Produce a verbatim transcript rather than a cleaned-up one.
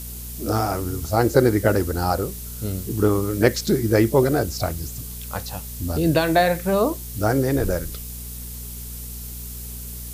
Songs అన్ని record అయిపోయినాయి ఆరు. ఇప్పుడు నెక్స్ట్ ఇది అయిపోగానే అది స్టార్ట్ చేస్తాం. అచ్చా, దాని డైరెక్టర్? దాన్ని నేనే డైరెక్టర్.